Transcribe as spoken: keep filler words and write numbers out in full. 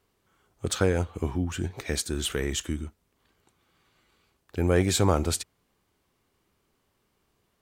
og træer og huse kastede svage skygge. Den var ikke som andre steder.